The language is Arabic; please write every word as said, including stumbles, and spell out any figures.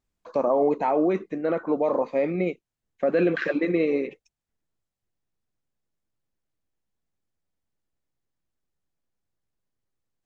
اكتر او اتعودت ان انا اكله بره، فاهمني؟ فده اللي مخليني.